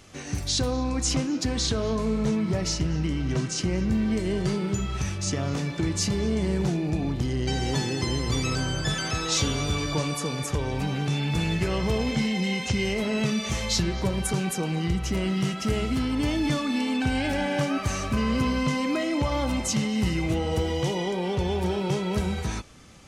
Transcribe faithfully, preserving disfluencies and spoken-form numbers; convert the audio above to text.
手牵着手呀，心里有千言，相对且无言。时光匆匆又一天，时光匆匆一天一天，一年又一年，你没忘记我。